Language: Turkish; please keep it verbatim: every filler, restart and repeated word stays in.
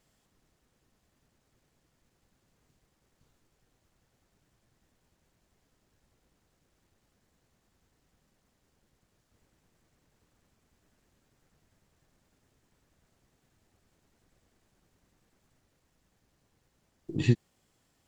Bir şey